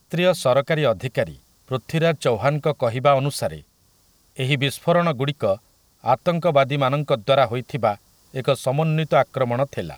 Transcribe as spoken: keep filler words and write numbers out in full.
କ୍ଷେତ୍ରୀୟ ସରକାରୀ ଅଧିକାରୀ ପୃଥ୍ୱୀରାଜ ଚୌହାନଙ୍କ କହିବା ଅନୁସାରେ ଏହି ବିସ୍ଫୋରଣଗୁଡ଼ିକ ଆତଙ୍କବାଦୀମାନଙ୍କ ଦ୍ୱାରା ହୋଇଥିବା ଏକ ସମନ୍ୱିତ ଆକ୍ରମଣ ଥିଲା ।